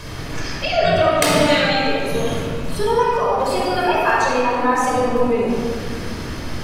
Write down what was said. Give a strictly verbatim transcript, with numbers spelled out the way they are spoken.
Io non trovo un problema di questo. Sono d'accordo, secondo me è facile innamorarsi di un convenuto.